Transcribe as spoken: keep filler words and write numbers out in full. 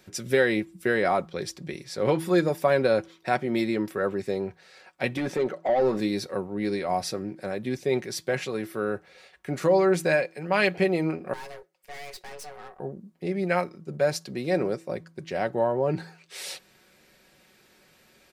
It's a very, very odd place to be. So hopefully they'll find a happy medium for everything. I do think all of these are really awesome. And I do think especially for controllers that, in my opinion, are either very expensive or maybe not the best to begin with, like the Jaguar one.